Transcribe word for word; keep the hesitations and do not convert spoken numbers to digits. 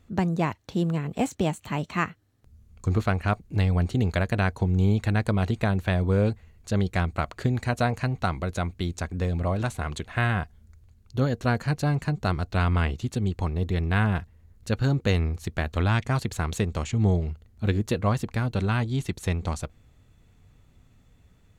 บัญญัติทีมงาน เอส บี เอส ไทยค่ะคุณผู้ฟังครับในวันที่หนึ่งกรกฎาคมนี้คณะกรรมาการ Fair Work จะมีการปรับขึ้นค่าจ้างขั้นต่ำประจำปีจากเดิมร้อยละ สามจุดห้า โดยอัตราค่าจ้างขั้นต่ำอัตราใหม่ที่จะมีผลในเดือนหน้าจะเพิ่มเป็น สิบแปดดอลลาร์เก้าสิบสามเซนต์ต่อชั่วโมงหรือเจ็ดร้อยสิบเก้าดอลลาร์ยี่สิบเซนต์ต่อสัปดาห์